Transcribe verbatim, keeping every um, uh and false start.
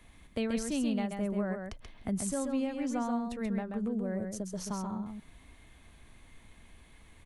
They were singing as they worked, and Sylvia resolved to remember the words of the song.